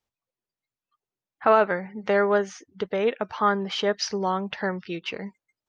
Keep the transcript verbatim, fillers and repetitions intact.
However, there was debate upon the ship's long-term future.